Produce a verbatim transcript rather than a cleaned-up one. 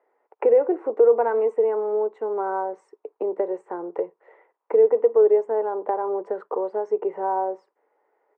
Creo que el futuro para mí sería mucho más interesante. Creo que te podrías adelantar a muchas cosas y quizás